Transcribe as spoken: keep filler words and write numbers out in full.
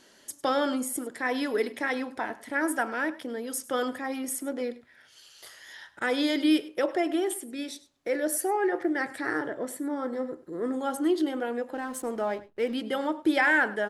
Os panos em cima caiu, ele caiu para trás da máquina e os panos caíram em cima dele. Aí ele, eu peguei esse bicho, ele só olhou pra minha cara, ô Simone, eu, eu não gosto nem de lembrar, meu coração dói. Ele deu uma piada